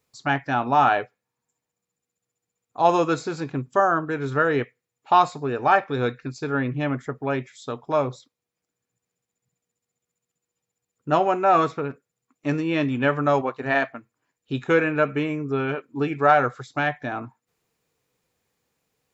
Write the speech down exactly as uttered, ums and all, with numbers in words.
SmackDown Live. Although this isn't confirmed, it is very possibly a likelihood considering him and Triple H are so close. No one knows, but in the end, you never know what could happen. He could end up being the lead writer for SmackDown.